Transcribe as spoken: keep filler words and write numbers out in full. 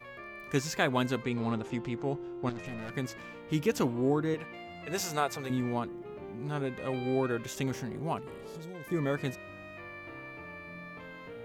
because this guy winds up being one of the few people, one of the few Americans. He gets awarded, and this is not something you want, not an award or distinguishment you want. He's one of the few Americans